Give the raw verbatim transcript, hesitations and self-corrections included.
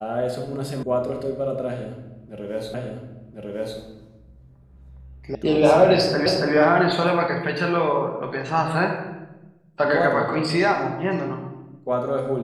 Ah, eso es una semana. Cuatro estoy para atrás ya. De regreso. Ya, de regreso. ¿Y el viaje a Venezuela, el viaje a Venezuela para qué fecha lo, lo piensas hacer? Para que capaz coincidamos, yéndonos. cuatro de julio.